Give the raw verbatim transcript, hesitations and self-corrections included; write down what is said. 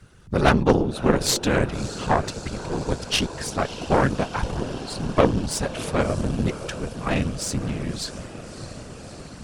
The Lambeaus were a sturdy, hearty people with cheeks like horned apples and bones set firm and knit with iron sinews.